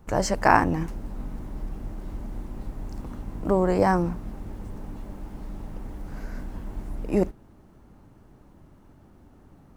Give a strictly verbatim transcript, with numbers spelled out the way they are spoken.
ราชการนะรู้หรือยังหยุด